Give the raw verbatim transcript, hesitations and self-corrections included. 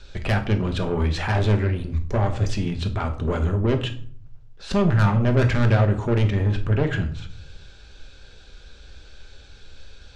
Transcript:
The captain was always hazarding prophecies about the weather, which somehow never turned out according to his predictions.